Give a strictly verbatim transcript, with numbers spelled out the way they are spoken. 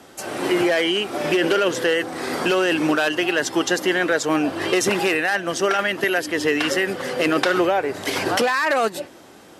Y de ahí, viéndola usted, lo del mural de que las cuchas tienen razón, es en general, no solamente las que se dicen en otros lugares. Claro.